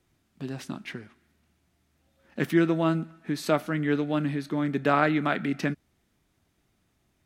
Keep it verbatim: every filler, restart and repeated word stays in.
But that's not true. If you're the one who's suffering, you're the one who's going to die, you might be tempted